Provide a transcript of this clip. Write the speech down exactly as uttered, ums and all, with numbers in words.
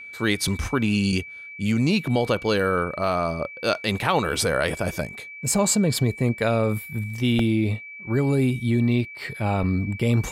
create some pretty unique multiplayer uh, uh, encounters there, I, I think. This also makes me think of the really unique um, gameplay